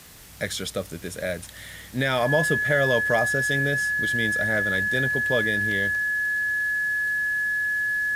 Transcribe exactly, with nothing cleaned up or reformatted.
extra stuff that this adds. Now I'm also parallel processing this, which means I have an identical plugin here